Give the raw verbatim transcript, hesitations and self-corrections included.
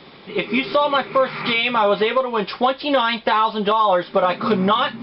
If you saw my first game, I was able to win twenty-nine thousand dollars, but I could not